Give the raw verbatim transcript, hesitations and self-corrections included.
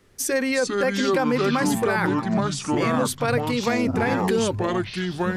seria, seria tecnicamente, tecnicamente mais fraco, mais fraco, menos para quem vai entrar em campo. Para quem vai